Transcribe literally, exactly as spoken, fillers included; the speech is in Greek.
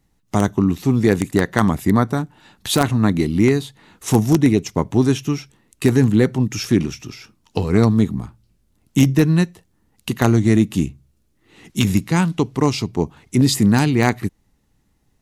Παρακολουθούν διαδικτυακά μαθήματα, ψάχνουν αγγελίες, φοβούνται για τους παππούδες τους και δεν βλέπουν τους φίλους τους. Ωραίο μείγμα. Ίντερνετ και καλογερική. Ειδικά αν το πρόσωπο είναι στην άλλη άκρη